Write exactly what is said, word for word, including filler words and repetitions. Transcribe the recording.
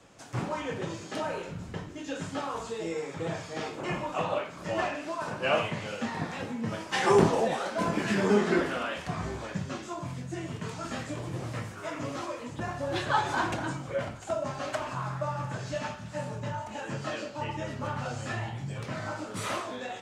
Wait a minute, play it. You just smiled it. Yeah, that thing. I like quiet. Yeah. Go, go. You can look good tonight. So we continue to listen to it. And we do it in that way. So I made a high five to Jeff. And without hesitation, I did my best.